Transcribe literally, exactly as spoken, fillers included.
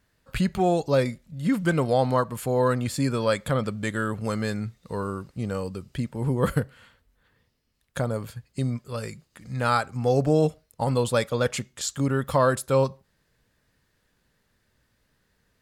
People, like, you've been to Walmart before and you see the, like, kind of the bigger women or, you know, the people who are kind of, like, not mobile on those, like, electric scooter carts. They'll,